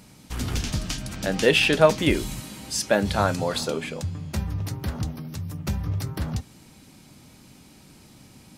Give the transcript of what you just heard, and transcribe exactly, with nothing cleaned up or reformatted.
And this should help you spend time more social.